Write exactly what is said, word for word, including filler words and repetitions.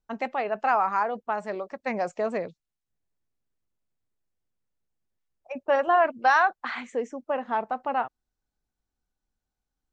antes para ir a trabajar o para hacer lo que tengas que hacer. Entonces, la verdad, ay, soy súper harta para,